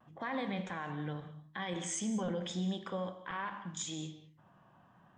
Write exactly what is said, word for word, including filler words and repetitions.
Quale metallo ha il simbolo chimico A G?